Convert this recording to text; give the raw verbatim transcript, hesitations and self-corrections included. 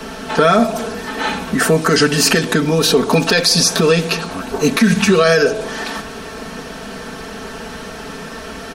Il faut que je dise quelques mots sur le contexte historique et culturel